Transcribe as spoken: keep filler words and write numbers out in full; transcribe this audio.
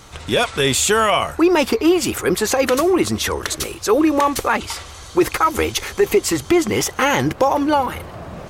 Yep, they sure are. We make it easy for him to save on all his insurance needs, all in one place, with coverage that fits his business and bottom line.